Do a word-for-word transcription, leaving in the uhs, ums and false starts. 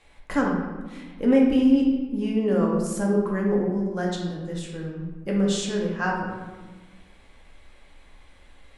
Come, it may be you know some grim old legend of this room. It must surely have one.